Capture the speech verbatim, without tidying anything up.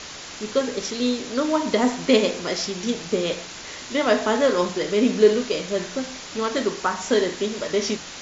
because actually no one does that, but she did that. Then my father was like very blur look at her because he wanted to pass her the thing, but then she